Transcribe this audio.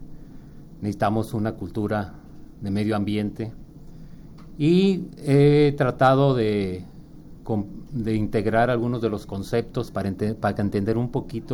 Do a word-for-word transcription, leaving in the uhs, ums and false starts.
necesitamos una cultura de medio ambiente, y he tratado de, de integrar algunos de los conceptos para, ente, para entender un poquito